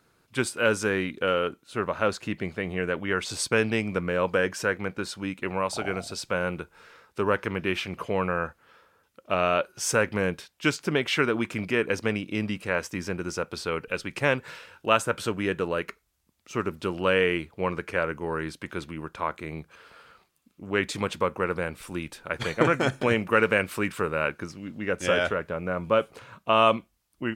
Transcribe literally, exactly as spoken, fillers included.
Just as a uh, sort of a housekeeping thing here, that we are suspending the mailbag segment this week, and we're also going to suspend the recommendation corner uh, segment just to make sure that we can get as many IndieCasties into this episode as we can. Last episode, we had to like sort of delay one of the categories because we were talking way too much about Greta Van Fleet, I think. I'm going to blame Greta Van Fleet for that because we, we got yeah. sidetracked on them. But um, we